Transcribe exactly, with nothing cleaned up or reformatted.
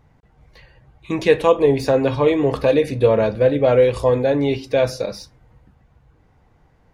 این کتاب نویسندههای مختلفی دارد ولی برای خواندن یکدست است.